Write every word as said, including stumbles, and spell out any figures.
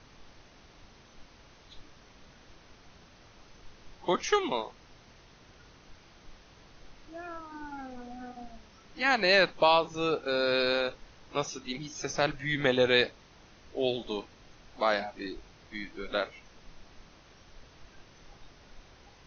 Koçu mu? Yani evet, bazı ee, nasıl diyeyim, hissesel büyümeleri oldu. Bayağı bir büyüdüler.